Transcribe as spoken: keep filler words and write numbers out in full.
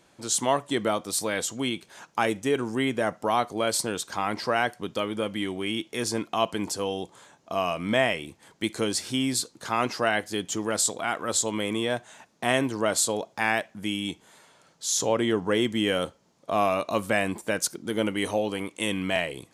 To smarky about this last week, I did read that Brock Lesnar's contract with W W E isn't up until uh, May because he's contracted to wrestle at WrestleMania and wrestle at the Saudi Arabia uh, event that's they're going to be holding in May.